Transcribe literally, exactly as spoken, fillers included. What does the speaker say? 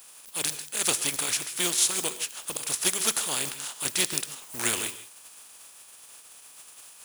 I didn't ever think I should feel so much about a thing of the kind. I didn't, really.